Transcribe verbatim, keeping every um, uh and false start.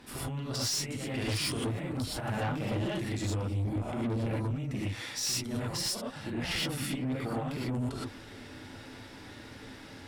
fondo assetti che è riuscito a portare anche agli altri episodi in cui parlo di argomenti che simili a questo, lascia un film con anche un